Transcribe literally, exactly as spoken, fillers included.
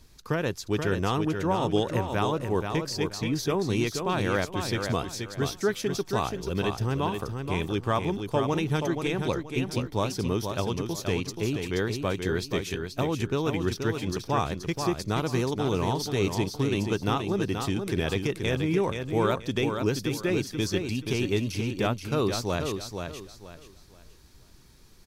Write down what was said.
Credits, which Credits, are non-withdrawable and valid for Pick six use only, expire after six months. Restrictions apply. Limited time offer. Gambling problem? Call one eight hundred gambler. eighteen plus in most eligible states. Age varies by jurisdiction. Eligibility restrictions apply. Pick six not available in all states, including but not limited to Connecticut and New York. For up-to-date list of states, visit d k n g dot co slash